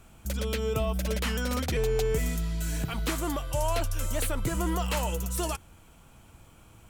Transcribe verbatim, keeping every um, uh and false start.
Do it all for you, yeah. I'm giving my all, yes, I'm giving my all. So I